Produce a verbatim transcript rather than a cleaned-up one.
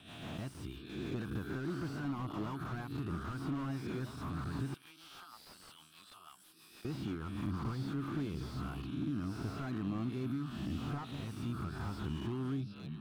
Etsy. Get up to thirty percent off well-crafted and personalized gifts from participating shops that sell mental outfits. This year, embrace your creative side. You know, the side your mom gave you, and shop Etsy for custom jewelry,